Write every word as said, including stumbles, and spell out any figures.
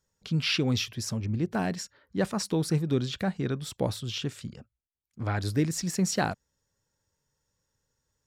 que encheu a instituição de militares e afastou os servidores de carreira dos postos de chefia. Vários deles se licenciaram.